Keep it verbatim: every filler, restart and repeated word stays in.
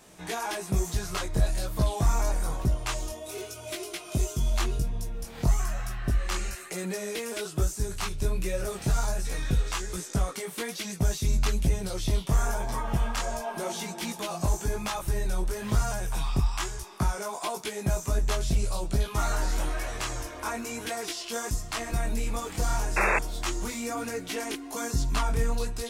Guys move just like the F O I. In the hills, but still keep them ghetto ties. Was talking Frenchies, but she thinking Ocean Prime. No, she keep her open mouth and open mind. I don't open up a door, she open mine. I need less stress and I need more ties. We on a jet quest, mobbing with the